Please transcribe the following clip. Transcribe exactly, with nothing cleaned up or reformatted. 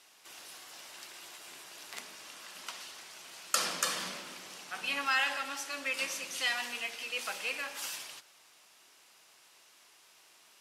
अब ये हमारा कम से कम बेटे सिक्स सेवन मिनट के लिए पकेगा।